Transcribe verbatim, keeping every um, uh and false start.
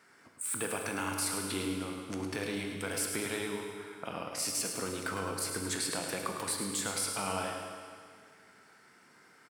V devatenáct hodin v úterý v Respiriu, sice pro nikoho se to může zdát jako pozdní čas, ale